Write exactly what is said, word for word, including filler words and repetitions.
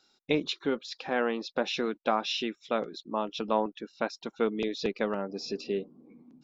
Age groups carrying special dashi floats march along to festival music around the city.